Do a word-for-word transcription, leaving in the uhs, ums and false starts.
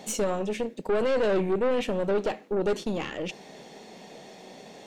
行，就是国内的舆论什么都压捂得挺严。